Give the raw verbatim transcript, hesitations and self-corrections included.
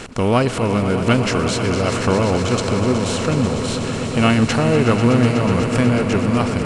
The life of an adventurous is, after all, just a little strenuous, and I am tired of living on the thin edge of nothing.